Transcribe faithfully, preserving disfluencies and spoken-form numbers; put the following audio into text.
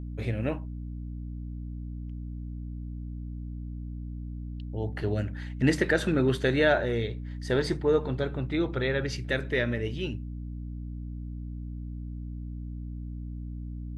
Imagino, ¿no? Oh, qué bueno. En este caso me gustaría eh, saber si puedo contar contigo para ir a visitarte a Medellín.